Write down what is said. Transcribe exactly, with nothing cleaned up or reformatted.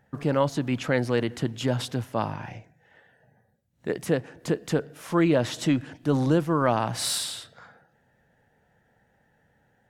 can also be translated to justify, to, to, to free us, to deliver us.